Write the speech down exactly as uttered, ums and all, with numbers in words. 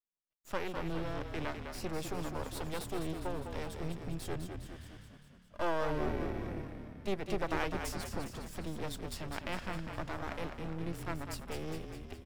forældremøder eller situationer, hvor, som jeg stod i i går, da jeg skulle hente min søn. Og det, det var bare ikke et tidspunkt, fordi jeg skulle tage mig af ham, og der var alt muligt frem og tilbage.